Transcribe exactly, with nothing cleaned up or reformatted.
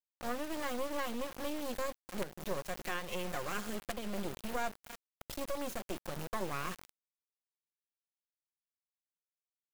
อ๋อไม่เป็นไรไม่เป็นไรไม่ไม่มีก็เดี๋ยวเดี๋ยวจัดการเองแต่ว่าเฮ้ยประเด็นมันอยู่ที่ว่าพี่ต้องมีสติกว่านี้เปล่าวะ